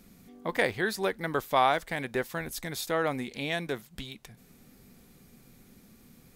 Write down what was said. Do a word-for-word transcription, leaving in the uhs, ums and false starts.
Okay, here's lick number five, kind of different. It's going to start on the and of beat